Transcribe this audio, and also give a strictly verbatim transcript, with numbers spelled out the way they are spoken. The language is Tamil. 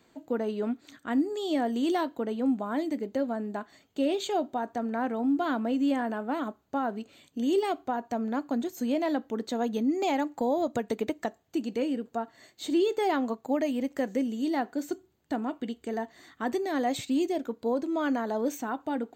கூடையும் அந்நிய லீலா கூடையும் வாழ்ந்துக்கிட்டு வந்தான். கேஷவ் பார்த்தோம்னா ரொம்ப அமைதியானவன், அப்பாவி. லீலா பார்த்தோம்னா கொஞ்சம் சுயநலம் பிடிச்சவ, எந்நேரம் கோவப்பட்டுக்கிட்டு கத்திக்கிட்டே இருப்பா. ஸ்ரீதர் அவங்க கூட இருக்கிறது லீலாவுக்கு சுத்தமாக பிடிக்கல. அதனால ஸ்ரீதருக்கு போதுமான அளவு சாப்பாடு